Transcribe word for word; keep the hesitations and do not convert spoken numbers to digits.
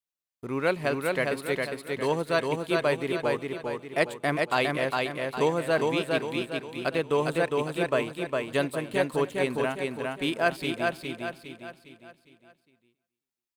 rural health statistics ਦੋ ਹਜ਼ਾਰ ਇੱਕੀ ਬਾਈ ਦੀ report H M I S ਦੋ ਹਜ਼ਾਰ ਵੀਹ ਇੱਕੀ ਅਤੇ ਦੋ ਹਜ਼ਾਰ ਇੱਕੀ ਬਾਈ ਜਨਸੰਖਿਆ ਖੋਜ ਕੇਂਦਰਾਂ ਪੀ ਆਰ ਸੀ ਦੀ